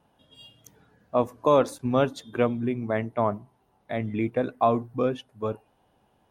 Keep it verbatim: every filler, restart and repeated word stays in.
Of course much grumbling went on, and little outbursts were